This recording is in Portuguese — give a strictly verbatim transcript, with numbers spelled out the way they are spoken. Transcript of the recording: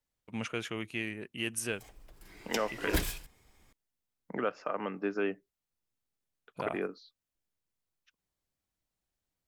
algumas coisas que eu aqui ia dizer. Ok. Engraçado, mano, diz aí. Tô curioso.